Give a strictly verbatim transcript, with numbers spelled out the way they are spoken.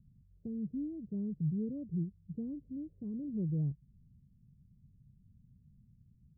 संघीय जांच ब्यूरो भी जांच में शामिल हो गया।